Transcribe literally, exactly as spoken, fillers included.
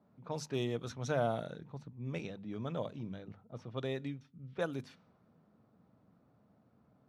konstig, vad ska man säga, konstigt medium ändå, e-mail. Alltså för det, det är ju väldigt